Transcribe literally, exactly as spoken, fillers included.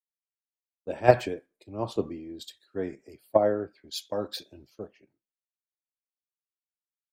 The hatchet can also be used to create a fire through sparks and friction.